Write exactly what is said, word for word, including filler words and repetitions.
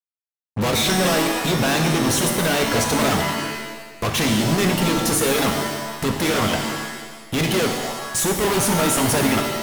വർഷങ്ങളായി ഈ ബാങ്കിന്റെ വിശ്വസ്തനായ കസ്റ്റമറാണ്. പക്ഷെ ഇന്ന് എനിക്ക് ലഭിച്ച സേവനം തൃപ്തികരമല്ല. എനിക്ക് സൂപ്പർവൈസറുമായി സംസാരിക്കണം.